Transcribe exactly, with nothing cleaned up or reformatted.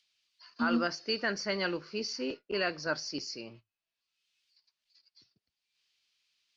El vestit ensenya l'ofici i l'exercici.